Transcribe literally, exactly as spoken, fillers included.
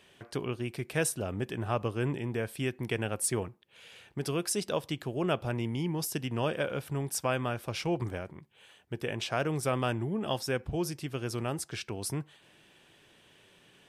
sagte Ulrike Kessler, Mitinhaberin in der vierten Generation. Mit Rücksicht auf die Corona-Pandemie musste die Neueröffnung zweimal verschoben werden. Mit der Entscheidung sei man nun auf sehr positive Resonanz gestoßen.